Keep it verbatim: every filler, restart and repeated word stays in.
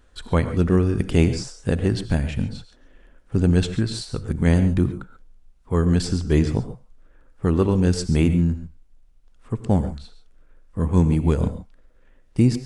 was quite literally the case that his passions for the mistress of the Grand Duke, for Missus Basil, for little Miss Maiden, for Florence, for whom he will, these